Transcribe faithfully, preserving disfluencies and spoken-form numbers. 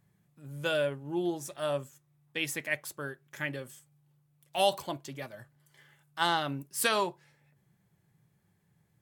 the rules of basic expert kind of all clumped together. Um, so